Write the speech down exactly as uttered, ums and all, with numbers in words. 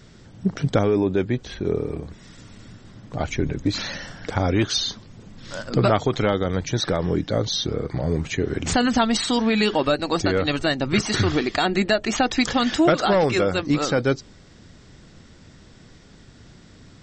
დაველოდებით არჩევნების თარიღს და ნახოთ რა განაჩენს გამოიტანს მომრჩეველი. სადაც ამის სურვილი იყო ბატონო კონსტანტინე ბრძანიშვილი და ვისი სურვილი კანდიდატისა თვითონ თუ ადგილზე იქ სადაც